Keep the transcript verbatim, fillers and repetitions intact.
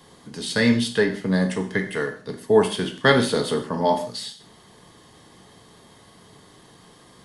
with the same state financial picture that forced his predecessor from office.